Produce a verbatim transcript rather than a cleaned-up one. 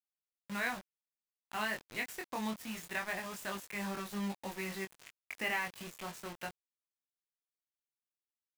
No jo, ale jak si pomocí zdravého selského rozumu ověřit, která čísla jsou ta